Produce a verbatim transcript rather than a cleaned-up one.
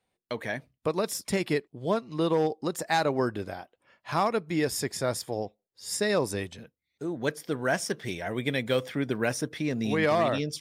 Okay. But let's take it one little, let's add a word to that. How to be a successful sales agent. Ooh, what's the recipe? Are we going to go through the recipe and the we ingredients are.